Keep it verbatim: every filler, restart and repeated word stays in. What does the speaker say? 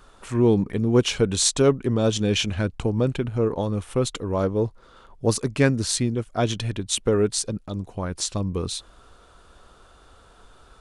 room in which her disturbed imagination had tormented her on her first arrival was again the scene of agitated spirits and unquiet slumbers.